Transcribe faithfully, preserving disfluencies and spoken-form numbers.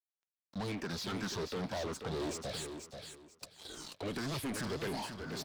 muy interesante, sobre todo para los periodistas. Como te digo, fin de